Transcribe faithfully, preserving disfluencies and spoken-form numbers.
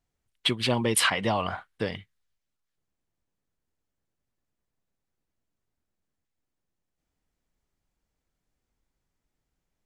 就这样被裁掉了。对，